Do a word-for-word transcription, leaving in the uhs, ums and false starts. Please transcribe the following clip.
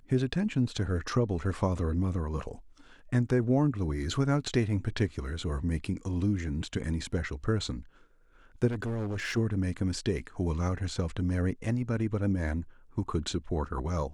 His attentions to her troubled her father and mother a little, and they warned Louise, without stating particulars or making allusions to any special person, that a girl was sure to make a mistake who allowed herself to marry anybody but a man who could support her well.